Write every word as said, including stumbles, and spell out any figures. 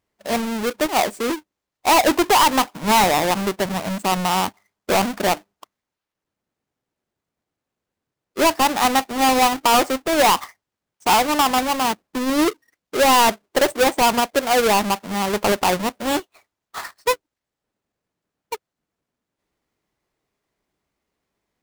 Em gitu nggak sih? Eh itu tuh anaknya ya yang ditemuin sama tuan Crab. Ya kan anaknya yang paus itu ya. Soalnya namanya mati. Ya terus dia selamatin. Oh iya anaknya, lupa-lupa inget nih.